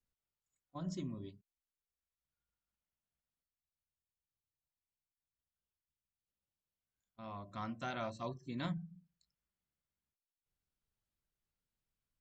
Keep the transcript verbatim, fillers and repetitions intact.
कौन सी movie? Kantara south की ना?